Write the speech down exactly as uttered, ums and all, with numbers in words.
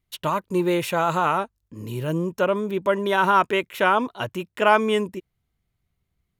स्टाक्निवेशाः निरन्तरं विपण्याः अपेक्षाम् अतिक्राम्यन्ति।